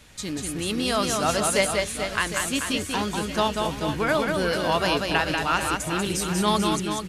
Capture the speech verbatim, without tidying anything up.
snimio, zove se I'm Sitting on the Top of the World, ovaj pravi klasik, snimili su mnogi